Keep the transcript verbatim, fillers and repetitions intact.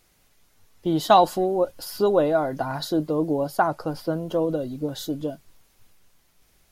比绍夫斯韦尔达是德国萨克森州的一个市镇。